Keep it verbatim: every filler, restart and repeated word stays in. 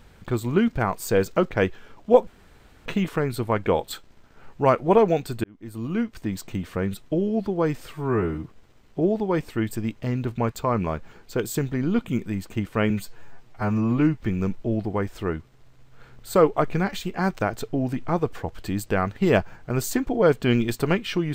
because loop out says, okay, what keyframes have I got? Right, what I want to do is loop these keyframes all the way through, all the way through to the end of my timeline. So it's simply looking at these keyframes and looping them all the way through. So I can actually add that to all the other properties down here, and the simple way of doing it is to make sure you